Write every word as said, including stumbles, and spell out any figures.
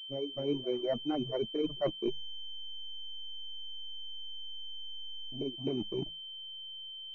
नहीं देंगे अपना घर पे बिल्कुल